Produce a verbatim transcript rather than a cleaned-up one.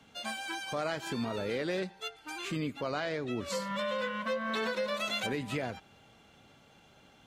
Horațiu Mălăele și Nicolae Urs. Regiat.